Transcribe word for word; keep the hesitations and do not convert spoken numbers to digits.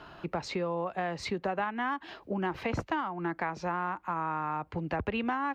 Participació eh, ciutadana, una festa a una casa a Punta Prima.